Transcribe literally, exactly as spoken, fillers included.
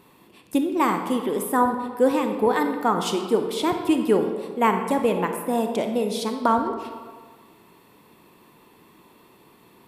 Chính là khi rửa xong, cửa hàng của anh còn sử dụng sáp chuyên dụng làm cho bề mặt xe trở nên sáng bóng,